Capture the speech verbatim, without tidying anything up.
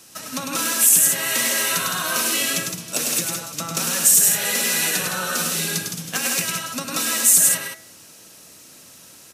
My mind set on you. I got my mind set on you. I got my mind set.